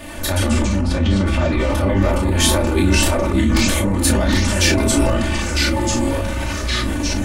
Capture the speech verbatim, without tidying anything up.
منسجم فریادها برای اشتراکی اشتراکی متوجه شده بود.